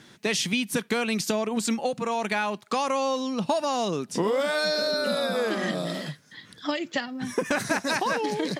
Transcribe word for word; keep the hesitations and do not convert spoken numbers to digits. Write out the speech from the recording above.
der Schweizer Curling-Star aus dem Oberaargau, Carol Howald. Hoi zusammen. Hallo.